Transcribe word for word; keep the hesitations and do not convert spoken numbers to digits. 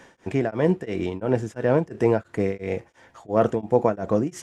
tranquilamente y no necesariamente tengas que jugarte un poco a la codicia